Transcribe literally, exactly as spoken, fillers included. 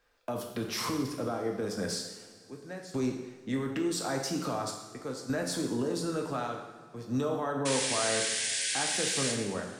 of the truth about your business. With NetSuite, you reduce I T costs because NetSuite lives in the cloud with no hardware required, access from anywhere.